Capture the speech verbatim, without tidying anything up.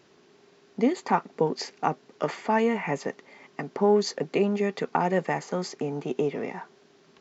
these tugboats are A fire hazard and pose A danger to other vessels in the area